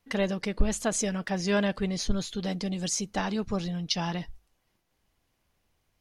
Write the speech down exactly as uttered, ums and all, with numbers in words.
Credo che questa sia un'occasione a cui nessuno studente universitario può rinunciare.